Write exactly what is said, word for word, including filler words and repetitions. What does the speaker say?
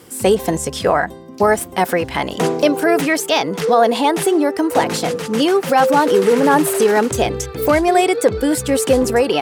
safe and secure, worth every penny. Improve your skin while enhancing your complexion. New Revlon Illuminance Serum Tint, formulated to boost your skin's radiance.